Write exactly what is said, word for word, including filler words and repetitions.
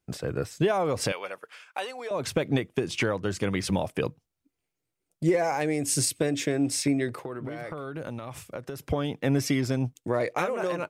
say this. Yeah, I'll say it, whatever. I think we all expect Nick Fitzgerald. There's going to be some off-field. Yeah, I mean, suspension, senior quarterback. We've heard enough at this point in the season. Right. I don't know. And